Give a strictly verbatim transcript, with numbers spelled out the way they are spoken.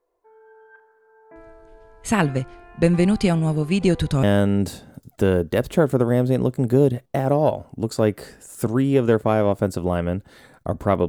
Salve, benvenuti a un nuovo video tutorial. And the depth chart for the Rams ain't looking good at all. Looks like three of their five offensive linemen are probably